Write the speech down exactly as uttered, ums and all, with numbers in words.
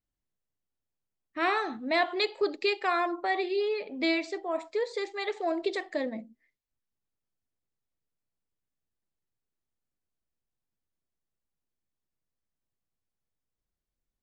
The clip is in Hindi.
हाँ, मैं अपने खुद के काम पर ही देर से पहुंचती हूँ सिर्फ मेरे फोन के चक्कर में।